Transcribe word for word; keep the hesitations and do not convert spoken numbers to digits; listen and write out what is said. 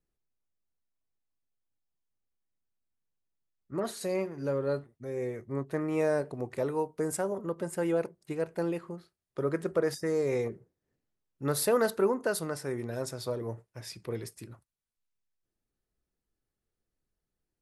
No sé, la verdad, eh, no tenía como que algo pensado, no pensaba llevar, llegar tan lejos. Pero ¿qué te parece? No sé, unas preguntas, unas adivinanzas o algo así por el estilo.